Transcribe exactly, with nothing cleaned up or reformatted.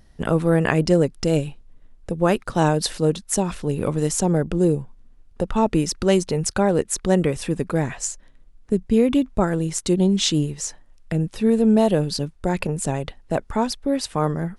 Over an idyllic day, the white clouds floated softly over the summer blue. The poppies blazed in scarlet splendor through the grass. The bearded barley stood in sheaves, and through the meadows of Brackenside that prosperous farmer